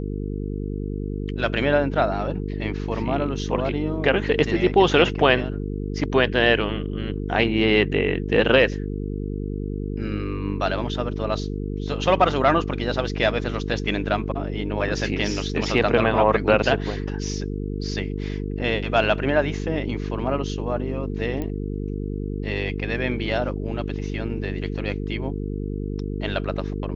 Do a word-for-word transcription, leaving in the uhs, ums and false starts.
La primera de entrada, a ver, informar sí, al usuario. Creo que este tipo de usuarios pueden, sí pueden tener un, un I D de, de red. Mm, vale, vamos a ver todas las... Solo para asegurarnos, porque ya sabes que a veces los test tienen trampa y no vaya a ser sí, que nos estemos saltando alguna pregunta. Siempre mejor darse cuenta. Sí. Eh, vale, la primera dice informar al usuario de eh, que debe enviar una petición de directorio activo en la plataforma.